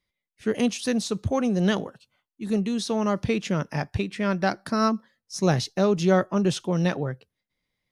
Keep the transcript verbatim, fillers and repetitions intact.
If you're interested in supporting the network, you can do so on our Patreon at patreon.com slash LGR underscore network.